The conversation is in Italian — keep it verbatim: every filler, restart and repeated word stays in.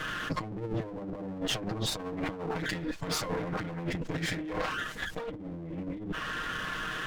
conveniamo andare in centro storico perché poi stavo tranquillamente in periferia.